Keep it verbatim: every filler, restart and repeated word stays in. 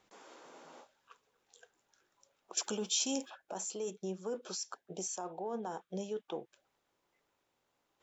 включи последний выпуск бесогона на ютуб